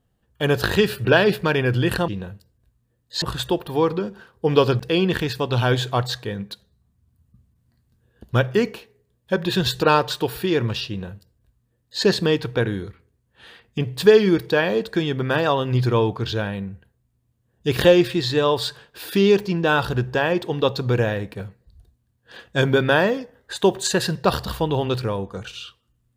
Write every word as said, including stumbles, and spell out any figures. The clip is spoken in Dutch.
En het gif blijft maar in het lichaam gestopt worden, omdat het het enige is wat de huisarts kent. Maar ik heb dus een straatstoffeermachine. zes meter per uur. In twee uur tijd kun je bij mij al een niet-roker zijn. Ik geef je zelfs veertien dagen de tijd om dat te bereiken. En bij mij stopt zesentachtig van de honderd rokers.